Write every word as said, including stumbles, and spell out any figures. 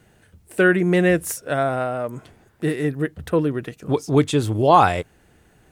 thirty minutes. Um, it, it totally ridiculous. Which is why